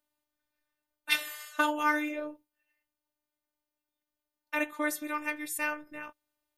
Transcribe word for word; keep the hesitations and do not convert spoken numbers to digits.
How are you? And of course, we don't have your sound now.